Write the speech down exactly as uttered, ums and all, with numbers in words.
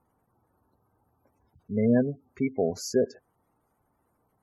Man, people sit